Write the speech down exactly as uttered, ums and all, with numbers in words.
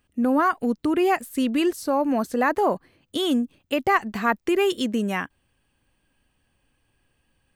ᱱᱚᱶᱟ ᱩᱛᱩ ᱨᱮᱭᱟᱜ ᱥᱤᱵᱤᱞ ᱥᱚ ᱢᱚᱥᱞᱟ ᱫᱚ ᱤᱧ ᱮᱴᱟᱜ ᱫᱷᱟᱹᱨᱛᱤ ᱨᱮᱭ ᱤᱫᱤᱧᱟ ᱾